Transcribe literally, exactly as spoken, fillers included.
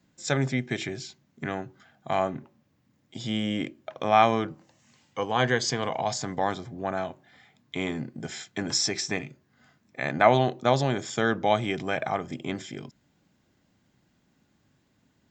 seventy-three pitches. You know, um, he allowed a line drive single to Austin Barnes with one out in the in the sixth inning, and that was that was only the third ball he had let out of the infield.